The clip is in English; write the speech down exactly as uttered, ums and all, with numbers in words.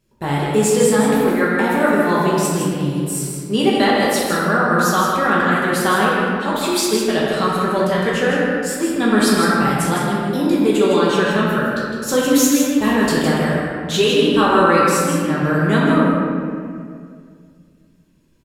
Bed is designed for your ever-evolving sleep needs. Need a bed that's firmer or softer on either side? Helps you sleep at a comfortable temperature? Sleep Number smart beds let you individualize your comfort, so you sleep better together. J D Power rates Sleep Number number